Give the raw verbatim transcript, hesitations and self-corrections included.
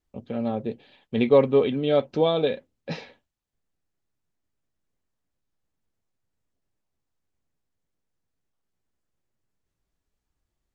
appena nati. Mi ricordo il mio attuale.